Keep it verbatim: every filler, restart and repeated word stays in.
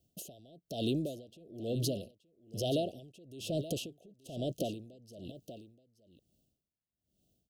फामाद तालीमबाजाचें उलोवप जालें जाल्यार आमच्या देशांत तशे खूब फामाद तालीमबाज जाल्ले